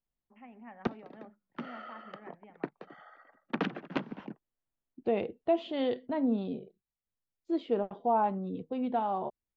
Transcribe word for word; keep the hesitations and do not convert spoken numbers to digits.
看一看，然后有那种新的发题的软件嘛。对，但是那你自学的话，你会遇到